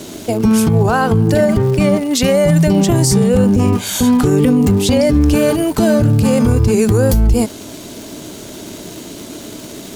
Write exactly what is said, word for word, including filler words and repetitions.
шуағымды кен жердің жүзіне күлімдеп жеткен көркем өте көктем.